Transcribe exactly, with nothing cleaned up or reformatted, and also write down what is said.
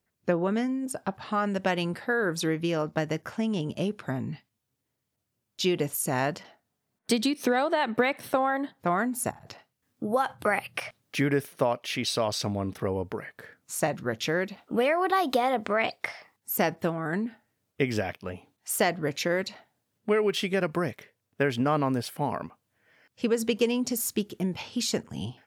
the woman's upon the budding curves revealed by the clinging apron. Judith said, "Did you throw that brick, Thorn?" Thorn said, "What brick?" Judith thought she saw someone throw a brick, said Richard. "Where would I get a brick?" said Thorn. "Exactly," said Richard. "Where would she get a brick? There's none on this farm." He was beginning to speak impatiently